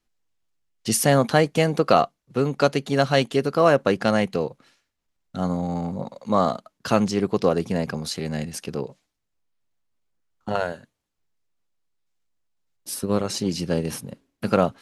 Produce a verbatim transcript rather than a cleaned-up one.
実際の体験とか、文化的な背景とかはやっぱ行かないと、あのーまあ、感じることはできないかもしれないですけど、はい。素晴らしい時代ですね。だから、